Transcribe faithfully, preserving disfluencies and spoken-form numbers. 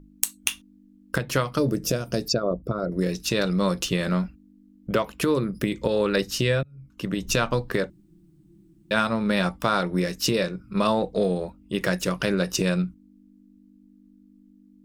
Kachoka ubichaka chawa par wi achiel ma otieno. Dok chul pi ol achiel kibichako ket dano me apar wi achiel ma o i kachoke lachiel.